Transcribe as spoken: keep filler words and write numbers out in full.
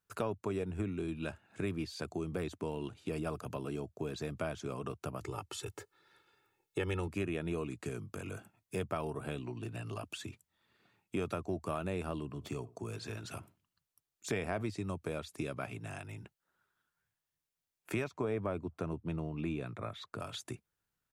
kauppojen hyllyillä rivissä kuin baseball- ja jalkapallojoukkueeseen pääsyä odottavat lapset. Ja minun kirjani oli kömpelö, epäurheilullinen lapsi, jota kukaan ei halunnut joukkueeseensa. Se hävisi nopeasti ja vähin äänin. Fiasko ei vaikuttanut minuun liian raskaasti.